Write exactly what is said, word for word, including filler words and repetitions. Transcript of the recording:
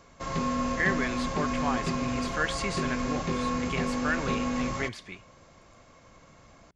Irwin scored twice in his first season at Wolves, against Burnley and Grimsby.